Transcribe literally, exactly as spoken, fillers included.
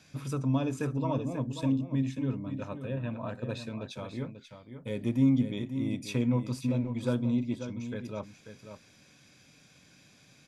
fırsatı maalesef bulamadım ama bu sene gitmeyi düşünüyorum ben de Hatay'a. Hem arkadaşlarım da çağırıyor. E, dediğin gibi e, şehrin ortasından güzel bir nehir geçiyormuş ve etraf